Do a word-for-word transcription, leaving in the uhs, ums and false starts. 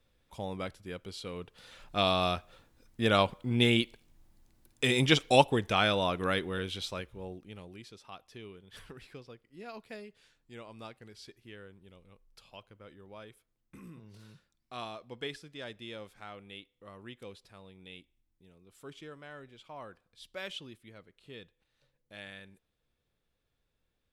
calling back to the episode, uh, you know, Nate, and just awkward dialogue, right? Where it's just like, well, you know, Lisa's hot too. And Rico's like, yeah, okay. You know, I'm not going to sit here and, you know, talk about your wife. mm-hmm. uh, but basically the idea of how Nate, uh, Rico's telling Nate, you know, the first year of marriage is hard, especially if you have a kid. And